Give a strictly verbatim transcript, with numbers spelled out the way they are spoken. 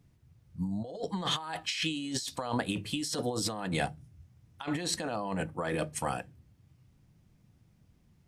Molten hot cheese from a piece of lasagna. I'm just going to own it right up front.